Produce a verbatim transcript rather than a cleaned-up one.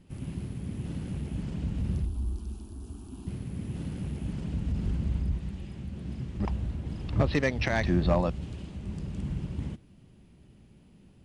I'll see if I can track. Two's all up.